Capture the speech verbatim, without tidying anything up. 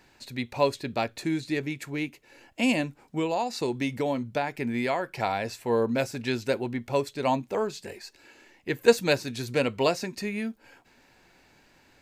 to be posted by Tuesday of each week, and we'll also be going back into the archives for messages that will be posted on Thursdays. If this message has been a blessing to you,